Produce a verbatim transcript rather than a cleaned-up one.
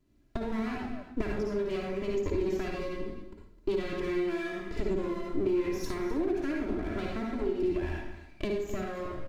on that. That was one of the other things that we decided, you know, during our pivotal New Year's talk. We want to travel more. Like, how can we do that? And so